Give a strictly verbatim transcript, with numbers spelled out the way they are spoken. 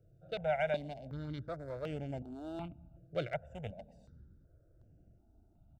كتب على المأذون فهو غير مضمون، والعكس بالعكس.